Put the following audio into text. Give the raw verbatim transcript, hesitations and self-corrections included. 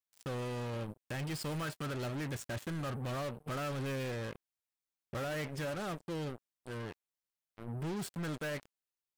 तो thank you so much for the lovely discussion. और बड़ा बड़ा मुझे बड़ा एक जो है ना आपको बूस्ट मिलता है